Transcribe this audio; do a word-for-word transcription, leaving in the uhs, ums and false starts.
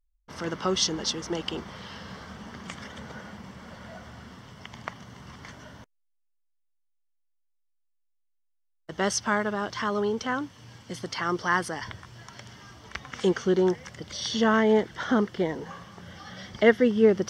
for the potion that she was making. The best part about Halloween Town is the town plaza, including the giant pumpkin. Every year the